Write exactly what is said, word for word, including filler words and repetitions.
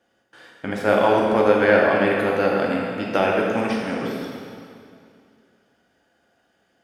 E, mesela Avrupa'da veya Amerika'da hani bir darbe konuşmuyoruz.